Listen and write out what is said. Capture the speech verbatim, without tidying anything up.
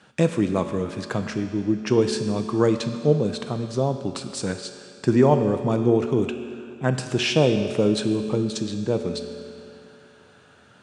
Every lover of his country will rejoice in our great and almost unexampled success, to the honour of my Lord Hood, and to the shame of those who opposed his endeavours.